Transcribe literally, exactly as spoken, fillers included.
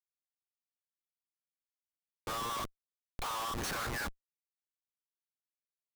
kalau misalnya